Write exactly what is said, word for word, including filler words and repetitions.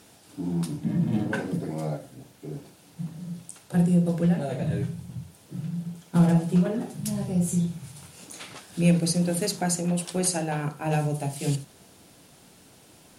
Mm, no, no tengo nada que decir. Partido Popular. Nada que añadir. Ahora contigo, ¿no? Nada que decir. Bien, pues entonces pasemos pues a la, a la votación.